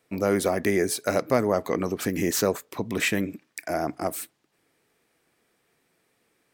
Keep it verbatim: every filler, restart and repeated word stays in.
those ideas. Uh, by the way, I've got another thing here, self-publishing. Um, I've